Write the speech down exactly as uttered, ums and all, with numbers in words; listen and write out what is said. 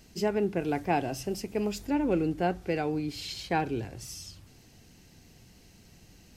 javen per la cara, sense que mostrara voluntat per a uixar-les.